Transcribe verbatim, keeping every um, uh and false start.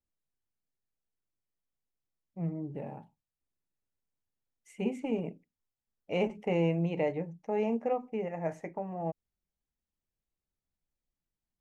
Mm, ya. Sí, sí. Este, mira, yo estoy en CrossFit desde hace como